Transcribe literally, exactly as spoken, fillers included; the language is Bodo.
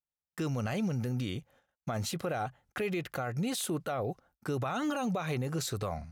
गोमोनाय मोनदों दि मानसिफोरा क्रेडिट कार्डनि सुतआव गोबां रां बाहायनो गोसो दं।